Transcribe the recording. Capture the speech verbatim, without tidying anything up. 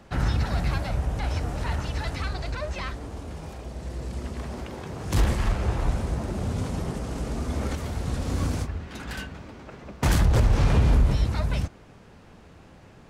击破他们，但是无法击穿他们的装甲。敌方被